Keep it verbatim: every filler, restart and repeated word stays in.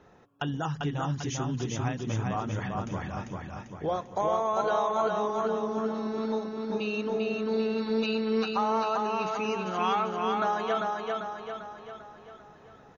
अल्लाह के नाम से शुरू जो निहायत मेहरबान रहमत वाला। वक़ाल रजुलुन मुमिनुन मिन आलि फिरऔन